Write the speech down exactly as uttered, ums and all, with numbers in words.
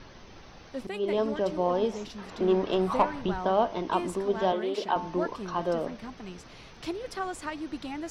William Jervois, Lim Eng Hock Peter, and Abdul Jalil Abdul Kader. Can you tell us how you began this